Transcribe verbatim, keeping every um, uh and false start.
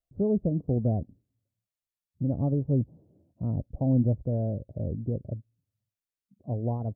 really thankful that, you know, obviously uh, Paul and Jessica uh, get a, a lot of